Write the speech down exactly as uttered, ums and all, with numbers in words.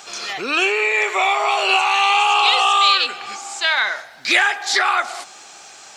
today. Leave her alone! Excuse me, sir. Get your